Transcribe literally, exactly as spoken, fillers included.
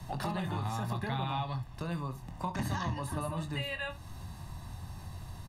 Eu tô calma, nervoso. Calma, você é solteiro ou não? Calma. Tô nervoso. Qual que é seu nome, moço? Pelo amor de Deus.